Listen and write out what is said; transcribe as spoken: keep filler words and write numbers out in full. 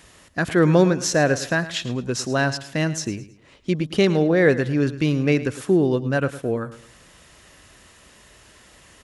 After a moment's satisfaction with this last fancy, he became aware that he was being made the fool of metaphor.